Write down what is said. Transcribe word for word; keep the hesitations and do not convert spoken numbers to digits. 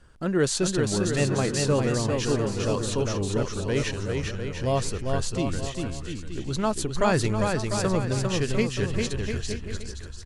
Under a system Under a where men might sell their own children without social reprobation, loss of prestige, it was not surprising that some of them should hate their sisters.